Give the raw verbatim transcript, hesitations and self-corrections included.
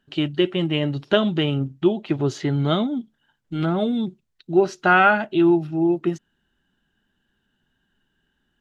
que dependendo também do que você não não gostar, eu vou pensar